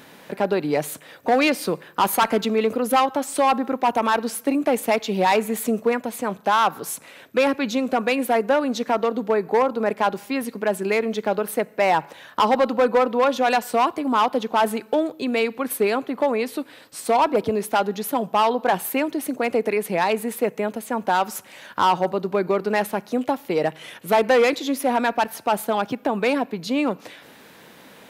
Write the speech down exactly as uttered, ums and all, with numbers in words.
mercadorias. Com isso, a saca de milho em Cruz Alta sobe para o patamar dos trinta e sete reais e cinquenta centavos. Bem rapidinho também, Zaidão, indicador do boi gordo do mercado físico brasileiro, indicador C P E A. A arroba do boi gordo hoje, olha só, tem uma alta de quase um vírgula cinco por cento e, com isso, sobe aqui no estado de São Paulo para cento e cinquenta e três reais e setenta centavos. A arroba do boi gordo nessa quinta-feira. Zaidão, antes de encerrar minha participação aqui também rapidinho,